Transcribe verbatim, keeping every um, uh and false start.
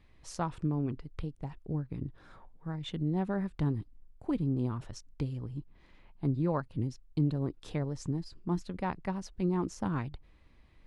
A soft moment to take that organ, where I should never have done it, quitting the office daily, and York in his indolent carelessness must have got gossiping outside.